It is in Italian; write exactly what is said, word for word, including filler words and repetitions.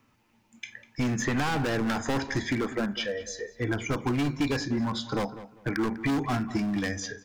Ensenada era una forte filo francese e la sua politica si dimostrò per lo più anti-inglese.